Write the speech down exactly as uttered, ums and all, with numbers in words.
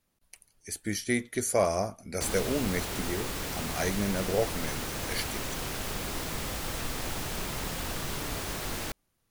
Es besteht Gefahr, dass der Ohnmächtige am eigenen Erbrochenen erstickt.